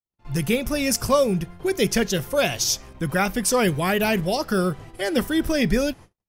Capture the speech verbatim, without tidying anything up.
The gameplay is cloned with a touch of fresh, the graphics are a wide-eyed walker, and the free playability